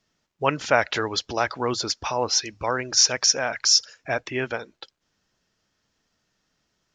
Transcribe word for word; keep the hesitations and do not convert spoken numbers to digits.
One factor was Black Rose's policy barring sex acts at the event.